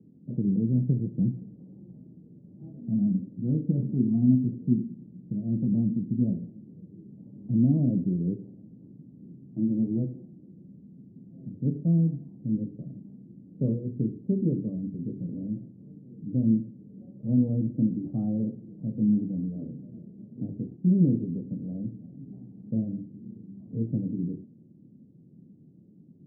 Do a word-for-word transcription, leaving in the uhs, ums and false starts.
to the original position. And very carefully line up his feet so the ankle bones are together. And now what I do is, I'm going to look at this side and this side. So if his tibia bones are different lengths, then one leg's going to be higher at the knee than the other. And if the femurs are different lengths, then there's going to be this